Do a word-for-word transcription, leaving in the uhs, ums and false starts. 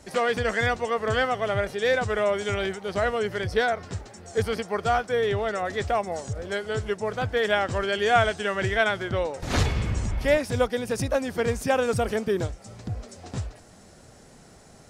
Eso a veces nos genera un poco de problema con la brasilera, pero lo, lo sabemos diferenciar. Eso es importante y bueno, aquí estamos. Lo, lo, lo importante es la cordialidad latinoamericana ante todo. ¿Qué es lo que necesitan diferenciar de los argentinos?